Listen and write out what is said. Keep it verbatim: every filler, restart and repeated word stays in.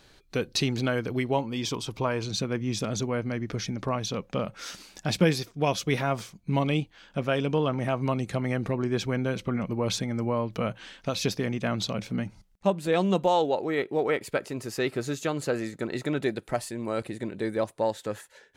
that teams know that we want these sorts of players, and so they've used that as a way of maybe pushing the price up. But I suppose if, whilst we have money available and we have money coming in probably this window, it's probably not the worst thing in the world, but that's just the only downside for me. Hobbsy, on the ball, what we what we're expecting to see, because as John says, he's going he's going to do the pressing work, he's going to do the off-ball stuff.